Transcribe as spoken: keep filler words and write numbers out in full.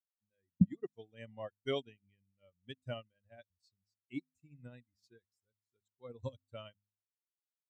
a beautiful landmark building in uh, Midtown Manhattan since eighteen ninety-six. That's, that's quite a long time.